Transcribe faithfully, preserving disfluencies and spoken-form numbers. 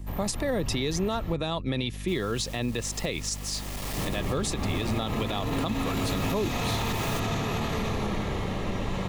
Prosperity is not without many fears and distastes, and adversity is not without comforts and hopes.